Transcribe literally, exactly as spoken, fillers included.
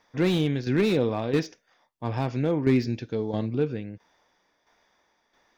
dream is realized, I'll have no reason to go on living.